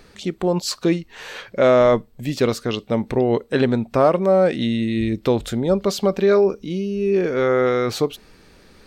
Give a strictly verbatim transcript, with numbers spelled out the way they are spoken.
японской. Витя расскажет нам про «Элементарно», и «Толцумен» посмотрел, и, собственно,